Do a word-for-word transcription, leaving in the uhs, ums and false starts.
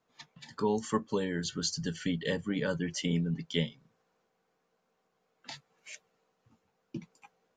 The goal for players was to defeat every other team in the game.